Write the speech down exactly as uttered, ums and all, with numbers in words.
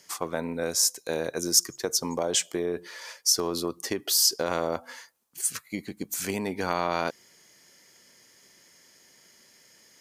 verwendest. Äh, also es gibt ja zum Beispiel so, so Tipps, äh, weniger